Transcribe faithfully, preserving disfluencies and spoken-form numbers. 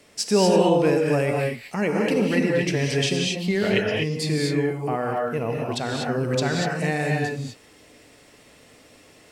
still a little bit like, like all right, we're getting ready to transition here right. into our, you know, retirement, early retirement, and